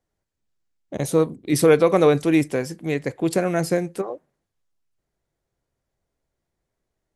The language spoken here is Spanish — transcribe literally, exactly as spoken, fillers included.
Eso, y sobre todo cuando ven turistas, es- mire, te escuchan un acento.